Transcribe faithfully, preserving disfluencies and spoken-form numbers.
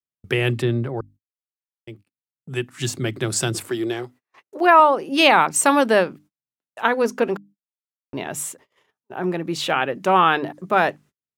abandoned or that just make no sense for you now? Well, yeah. Some of the, I was going to, yes, I'm going to be shot at dawn, but